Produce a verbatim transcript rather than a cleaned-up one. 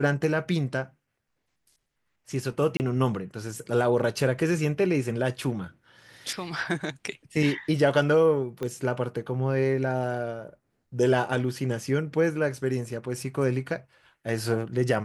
durante la pinta, si eso todo tiene un nombre, entonces a la borrachera que se siente le dicen la chuma. Chuma, ok. Sí, y ya cuando, pues la parte como de la, de la alucinación, pues la experiencia pues psicodélica, a eso le llaman